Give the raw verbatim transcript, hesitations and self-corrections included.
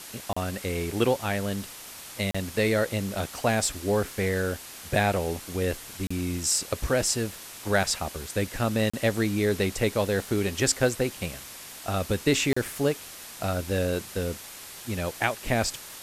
on a little island, and they are in a class warfare battle with these oppressive grasshoppers. They come in every year, they take all their food, and just because they can. Uh, but this year, Flick, uh, the the you know outcast